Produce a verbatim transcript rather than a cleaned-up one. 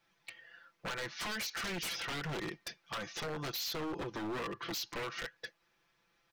When I first reached through to it, I thought the soul of the work was perfect.